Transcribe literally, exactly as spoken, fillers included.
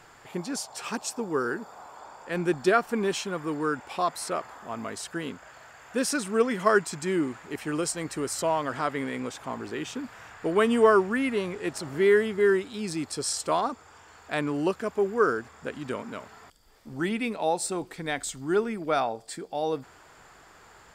I can just touch the word and the definition of the word pops up on my screen. This is really hard to do if you're listening to a song or having an English conversation, but when you are reading, it's very, very easy to stop and look up a word that you don't know. Reading also connects really well to all of